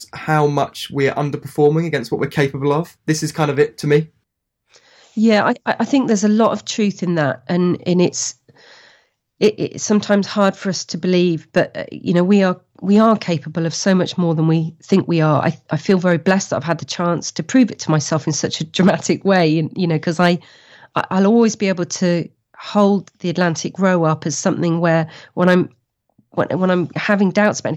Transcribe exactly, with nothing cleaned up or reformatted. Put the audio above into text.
how much we're underperforming against what we're capable of. This is kind of it to me. Yeah, I, I think there's a lot of truth in that, and, and it's it, it's sometimes hard for us to believe, but uh, you know, we are we are capable of so much more than we think we are. I, I feel very blessed that I've had the chance to prove it to myself in such a dramatic way, and you know, because I I'll always be able to hold the Atlantic Row up as something where when I'm when, when I'm having doubts about